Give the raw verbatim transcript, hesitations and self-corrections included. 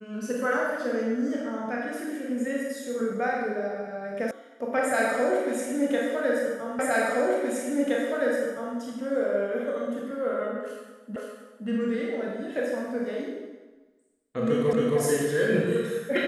Mmh, cette fois-là, en fait, j'avais mis un papier sulfurisé sur le bas de la casserole pour pas que ça accroche parce que mes casseroles, elles sont un ça accroche parce que mes casseroles, elles sont un petit peu, heu, un petit peu, heu, démodées, on va dire. Elles sont un peu vieilles. Un peu Mais quand quand c'est jeune?